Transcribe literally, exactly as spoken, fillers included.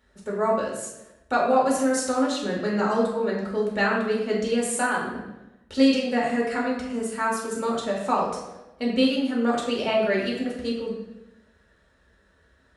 of the robbers. But what was her astonishment when the old woman called Bounderby her dear son, pleading that her coming to his house was not her fault, and begging him not to be angry even if people